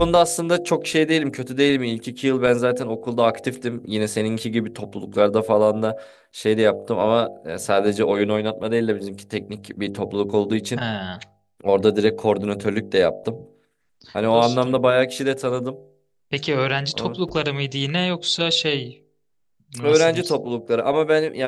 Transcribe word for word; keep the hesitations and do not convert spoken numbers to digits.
konuda aslında çok şey değilim, kötü değilim. İlk iki yıl ben zaten okulda aktiftim. Yine seninki gibi topluluklarda falan da şey de yaptım ama e, sadece oyun oynatma değil de bizimki teknik bir topluluk olduğu için He, orada direkt koordinatörlük de yaptım. Hani o anlamda dostum. bayağı kişi de tanıdım. Peki öğrenci Ama toplulukları mıydı yine yoksa şey nasıl öğrenci diyeyim? toplulukları ama ben